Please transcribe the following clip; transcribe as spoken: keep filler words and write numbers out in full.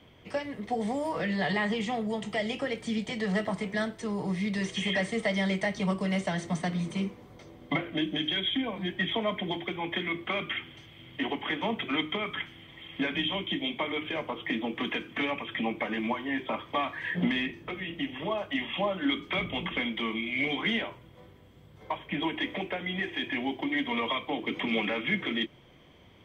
Pour vous, la région, ou en tout cas les collectivités, devraient porter plainte au, au vu de ce qui s'est passé, c'est-à-dire l'État qui reconnaît sa responsabilité? mais, mais, mais bien sûr, ils sont là pour représenter le peuple. Ils représentent le peuple. Il y a des gens qui ne vont pas le faire parce qu'ils ont peut-être peur, parce qu'ils n'ont pas les moyens, ils ne savent pas. Mais eux, ils voient, ils voient le peuple en train de mourir parce qu'ils ont été contaminés. C'était reconnu dans le rapport que tout le monde a vu que les